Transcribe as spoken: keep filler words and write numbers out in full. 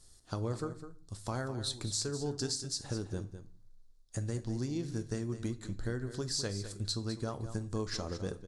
However, the fire was a considerable distance ahead of them, and they believed that they would be comparatively safe until they got within bowshot of it.